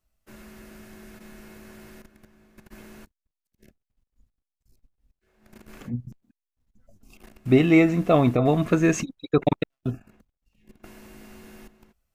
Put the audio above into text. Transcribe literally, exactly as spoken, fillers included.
Beleza, então. Então vamos fazer assim. Fica com